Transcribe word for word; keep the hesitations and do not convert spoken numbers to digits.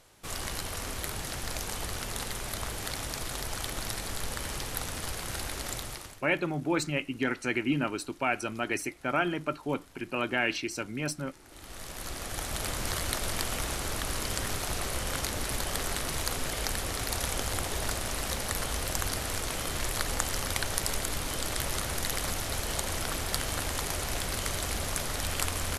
Поэтому Босния и Герцеговина выступает за многосекторальный подход, предполагающий совместную